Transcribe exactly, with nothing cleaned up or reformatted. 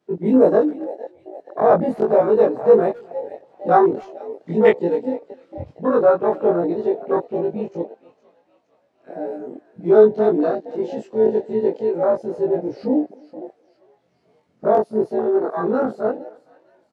Bilmeden "A, biz tedavi ederiz" demek yanlış. Bilmek gerekir. Burada doktoruna gidecek, doktoru birçok e, yöntemle teşhis koyacak, diyecek ki rahatsız sebebi şu. Rahatsız sebebini anlarsan